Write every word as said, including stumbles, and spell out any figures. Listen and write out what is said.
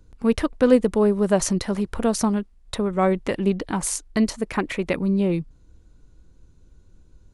We took Billy the boy with us until he put us on a, to a road that led us into the country that we knew.